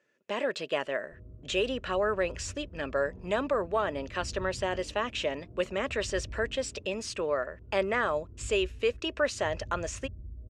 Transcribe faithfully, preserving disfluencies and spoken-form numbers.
better together. J D Power ranks Sleep Number number one in customer satisfaction with mattresses purchased in-store. And now, save fifty percent on the Sleep